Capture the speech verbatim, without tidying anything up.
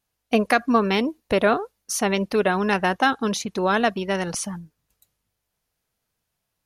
En cap moment, però, s'aventura una data on situar la vida del sant.